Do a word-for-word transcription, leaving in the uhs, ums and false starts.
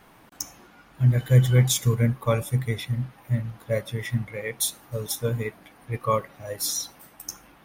Undergraduate student qualification and graduation rates also hit record highs.